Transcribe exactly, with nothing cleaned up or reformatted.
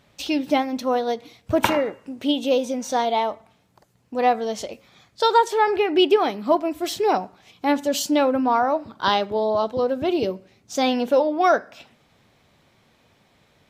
cubes down the toilet, put your P Js inside out, whatever they say. So that's what I'm going to be doing, hoping for snow. And if there's snow tomorrow, I will upload a video saying if it will work.